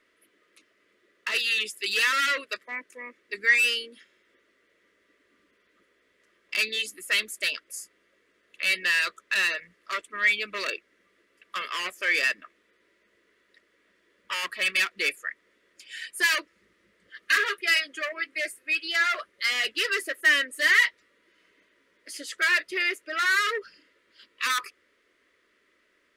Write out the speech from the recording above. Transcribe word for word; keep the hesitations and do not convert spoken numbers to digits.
I used the yellow, the purple, the green, and used the same stamps. And the um, ultramarine and blue on all three of them. All came out different. So, I hope y'all enjoyed this video. Uh, give us a thumbs up. Subscribe to us below. I'll